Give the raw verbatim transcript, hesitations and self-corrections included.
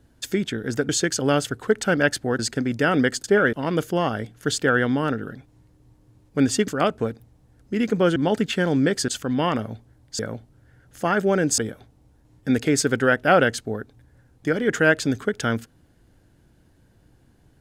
feature is that U six allows for QuickTime exports that can be downmixed stereo on the fly for stereo monitoring. When the sequence for output, Media Composer multi-channel mixes for mono, stereo, five one and stereo. In the case of a direct out export, the audio tracks in the QuickTime